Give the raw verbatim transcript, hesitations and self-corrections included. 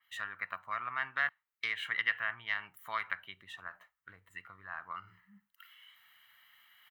képviselőket a parlamentben, és hogy egyáltalán milyen fajta képviselet létezik a világon.